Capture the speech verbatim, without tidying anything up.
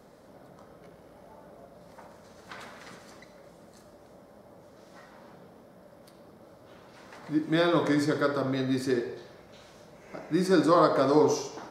Miren lo que dice acá también, dice, dice el Zohar HaKadosh,